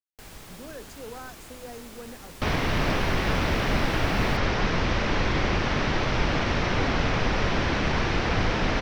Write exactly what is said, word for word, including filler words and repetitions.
dole cewa sai ya yi wani abu.